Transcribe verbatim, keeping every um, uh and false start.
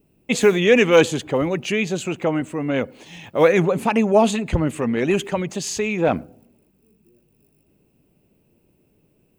The nature of the universe is coming. Well, Jesus was coming for a meal. In fact, he wasn't coming for a meal. He was coming to see them.